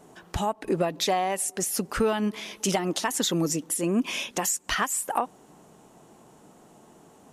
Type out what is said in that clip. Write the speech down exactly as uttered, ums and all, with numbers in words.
Pop über Jazz bis zu Chören, die dann klassische Musik singen. Das passt auch